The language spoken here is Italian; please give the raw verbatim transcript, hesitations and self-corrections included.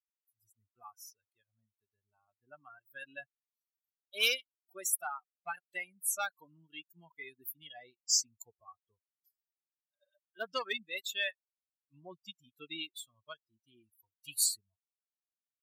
Disney Plus, chiaramente della, della Marvel, e questa partenza con un ritmo che io definirei sincopato, laddove invece molti titoli sono partiti fortissimo.